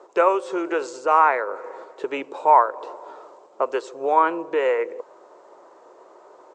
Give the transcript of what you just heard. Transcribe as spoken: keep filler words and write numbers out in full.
those who desire to be part of this one big